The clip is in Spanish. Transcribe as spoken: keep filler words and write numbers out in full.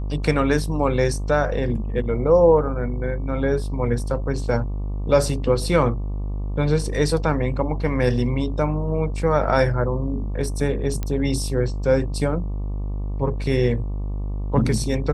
y que no les molesta el, el olor, o no, no- no les molesta pues la, la situación. Entonces eso también como que me limita mucho a, a dejar un, este, este vicio, esta adicción, porque, porque siento